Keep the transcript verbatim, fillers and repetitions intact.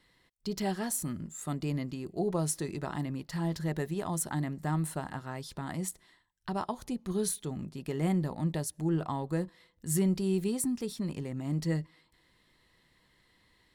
Die Terrassen, von denen die oberste über eine Metalltreppe wie aus einem Dampfer erreichbar ist, aber auch die Brüstung, die Geländer und das Bullauge sind die wesentlichen Elemente,